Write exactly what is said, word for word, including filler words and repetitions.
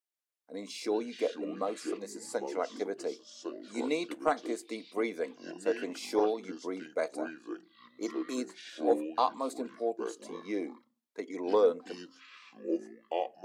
and ensure you get the most from this essential activity. You need to practice deep breathing, so to ensure you breathe better. It is of utmost importance to you that you learn to